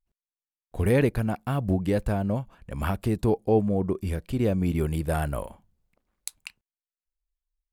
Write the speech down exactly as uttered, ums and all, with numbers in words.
Kũrerĩkana ambunge atano nĩ mahakĩtwo o mũndũ ihaki rĩa mirioni ithano.